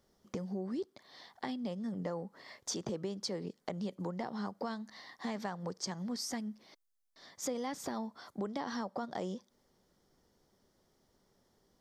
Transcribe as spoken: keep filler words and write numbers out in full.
Tiếng hú huýt, ai nấy ngẩng đầu, chỉ thấy bên trời ẩn hiện bốn đạo hào quang, hai vàng một trắng một xanh. Giây lát sau, bốn đạo hào quang ấy